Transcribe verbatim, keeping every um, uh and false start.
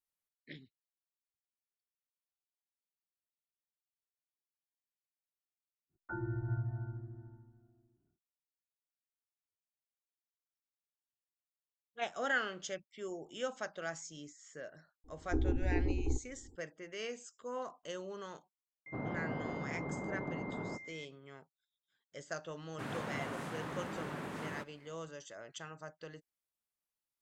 Eh, ora non c'è più. Io ho fatto la S I S, ho fatto due anni di S I S per tedesco e uno un anno extra per il sostegno. È stato molto bello, un percorso meraviglioso, ci ci hanno fatto